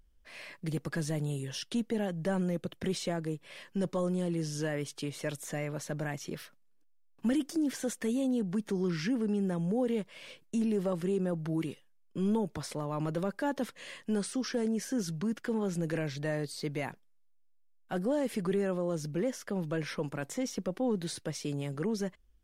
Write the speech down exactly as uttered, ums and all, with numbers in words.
где показания ее шкипера, данные под присягой, наполняли завистью сердца его собратьев. Моряки не в состоянии быть лживыми на море или во время бури, но, по словам адвокатов, на суше они с избытком вознаграждают себя. Аглая фигурировала с блеском в большом процессе по поводу спасения груза